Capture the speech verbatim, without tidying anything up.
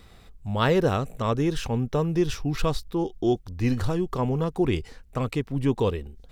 মায়েরা তাঁদের সন্তানদের সুস্বাস্থ্য ও দীর্ঘায়ু কামনা করে তাঁকে পুজো করেন।